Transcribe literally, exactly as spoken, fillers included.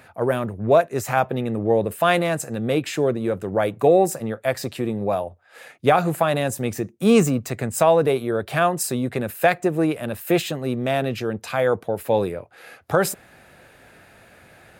around what is happening in the world of finance and to make sure that you have the right goals and you're executing well. Yahoo Finance makes it easy to consolidate your accounts so you can effectively and efficiently manage your entire portfolio. Personally,